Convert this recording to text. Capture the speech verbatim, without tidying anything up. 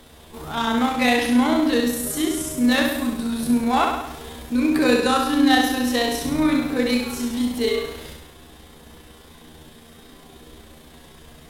Un engagement de six, neuf ou douze mois, donc euh, dans une association ou une collectivité.